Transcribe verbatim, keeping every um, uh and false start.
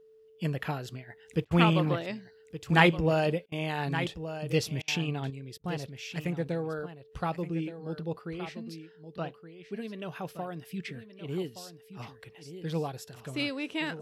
in the Cosmere between Probably. between Nightblood and Nightblood this and machine on Yumi's planet. I think that there were planet. probably there multiple were creations, probably multiple but creations, we don't even know how far in the future it is. Oh goodness, there's a lot of stuff going See, on. See, we can't